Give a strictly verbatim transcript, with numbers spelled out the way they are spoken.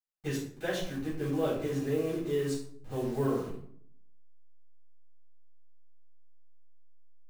his vesture dipped in blood. His name is the Word.